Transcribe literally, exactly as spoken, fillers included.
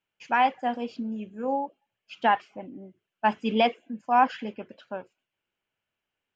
schweizerischen Niveau stattfinden, was die letzten Vorschläge betrifft.